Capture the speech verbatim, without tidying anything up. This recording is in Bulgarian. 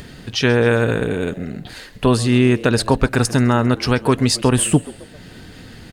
че този телескоп е кръстен на, на човек, който ми се стори супер